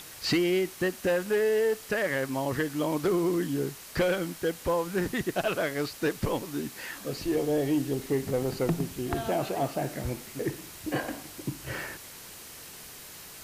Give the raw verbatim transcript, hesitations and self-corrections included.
Si t'étais vite, t'aurais mangé de l'andouille. Comme t'es pas venu, elle a resté pendue. Aussi, il avait ri, je sais qu'il avait ça couché. Il était en cinquante.